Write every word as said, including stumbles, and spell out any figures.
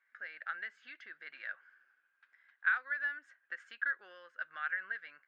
played on this YouTube video. Algorithms, the secret rules of modern living